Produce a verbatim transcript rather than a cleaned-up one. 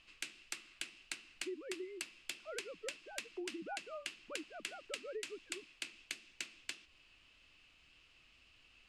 के मैले खड्ग प्रसाद ओलीबाट पैसा प्राप्त गरेको छु।